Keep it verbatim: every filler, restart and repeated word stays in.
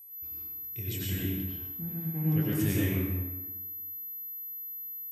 is redeemed. Mm-hmm. Everything